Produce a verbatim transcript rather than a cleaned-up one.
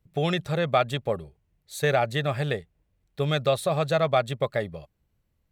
ପୁଣି ଥରେ ବାଜି ପଡ଼ୁ, ସେ ରାଜି ନ ହେଲେ, ତୁମେ ଦଶ ହଜାର ବାଜି ପକାଇବ ।